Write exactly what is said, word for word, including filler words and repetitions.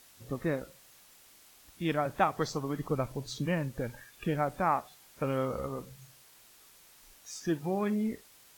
che in realtà, questo lo dico da consulente, che in realtà eh, se voi